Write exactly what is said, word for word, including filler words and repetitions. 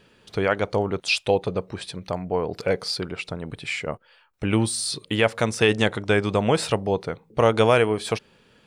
что я готовлю что-то, допустим, там boiled eggs или что-нибудь еще. Плюс я в конце дня, когда иду домой с работы, проговариваю все,